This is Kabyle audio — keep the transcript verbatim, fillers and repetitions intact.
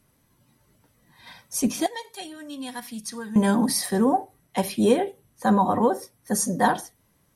Seg tama n tayunin iɣef yettwabna usefru, afyir, tameɣrut, taṣeddart.